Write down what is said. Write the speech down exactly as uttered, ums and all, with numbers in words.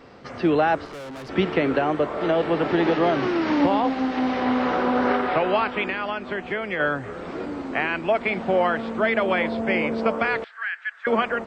Two laps, so my speed came down, but, you know, it was a pretty good run. Paul? So watching Al Unser Junior and looking for straightaway speeds, the backstretch at two hundred